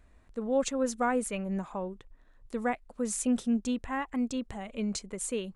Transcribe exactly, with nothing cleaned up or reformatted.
The water was rising in the hold. The wreck was sinking deeper and deeper into the sea.